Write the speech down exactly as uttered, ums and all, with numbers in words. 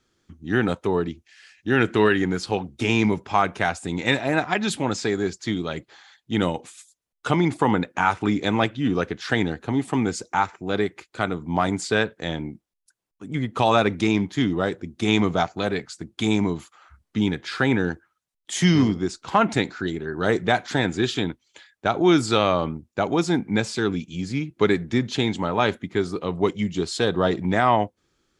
You're an authority. You're an authority in this whole game of podcasting. And, and I just want to say this too, like, you know, f- coming from an athlete and like you, like a trainer, coming from this athletic kind of mindset, and you could call that a game too, right? The game of athletics, the game of being a trainer to this content creator, right? That transition, that was, um, that wasn't necessarily easy, but it did change my life because of what you just said, right? Now,